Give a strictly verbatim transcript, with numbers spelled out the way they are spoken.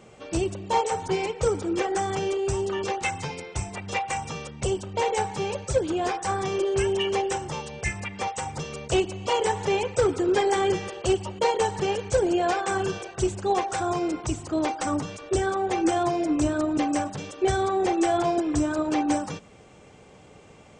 एक तरफ है दूध मलाई, एक तरफ है चूहिया आई। एक तरफ है दूध मलाई, एक तरफ है चूहिया आई। किसको खाऊं किसको खाऊं, म्याऊं म्याऊं म्याऊं म्याऊं म्याऊं म्याऊं म्याऊं म्याऊं।